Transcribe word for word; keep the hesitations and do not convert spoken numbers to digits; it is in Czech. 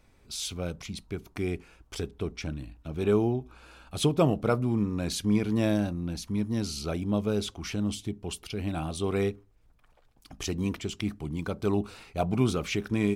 své příspěvky předtočeny na videu a jsou tam opravdu nesmírně, nesmírně zajímavé zkušenosti, postřehy, názory předních českých podnikatelů. Já budu za všechny